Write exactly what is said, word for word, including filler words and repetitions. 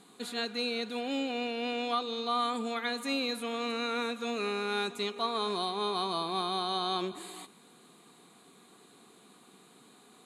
شديد والله عزيز ذو انتقام.